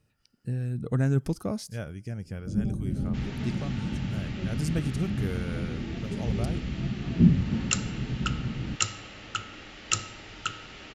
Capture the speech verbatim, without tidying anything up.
Uh, de Orlando podcast? Ja, die ken ik. Ja. Dat is een hele goede grap. Die kwam niet. Nee. Ja, het is een beetje druk. Uh, dat allebei.